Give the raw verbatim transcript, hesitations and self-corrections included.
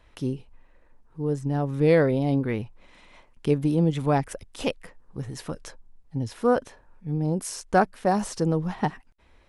He, who was now very angry, gave the image of wax a kick with his foot, and his foot remained stuck fast in the wax.